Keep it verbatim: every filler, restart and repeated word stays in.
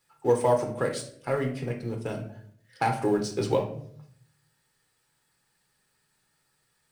who are far from Christ? How are you connecting with them afterwards as well?